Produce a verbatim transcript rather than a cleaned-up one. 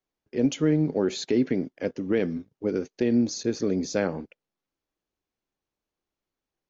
entering or escaping at the rim with a thin sizzling sound.